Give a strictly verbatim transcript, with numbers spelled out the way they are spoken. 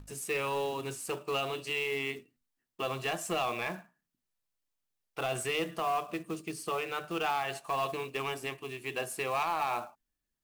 nesse seu, nesse seu plano de, plano de ação, né? Trazer tópicos que soem naturais. Coloque, um- dê um exemplo de vida seu. Ah,